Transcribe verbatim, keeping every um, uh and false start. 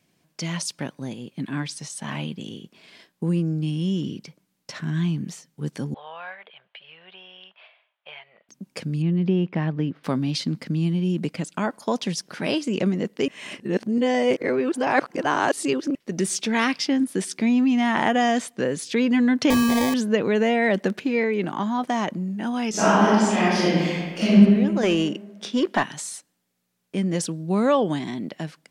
desperately in our society. We need times with the Lord in beauty, in community, godly formation community, because our culture's crazy. I mean, the thing, the distractions, the screaming at us, the street entertainers that were there at the pier, you know, all that noise, all that distraction can really keep us in this whirlwind of